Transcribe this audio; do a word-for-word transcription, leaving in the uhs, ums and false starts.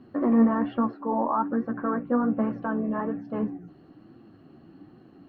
The International School offers a curriculum based on United States